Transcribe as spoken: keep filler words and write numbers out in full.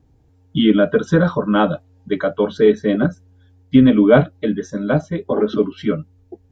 Y en la tercera jornada, de catorce escenas, tiene lugar el desenlace o resolución.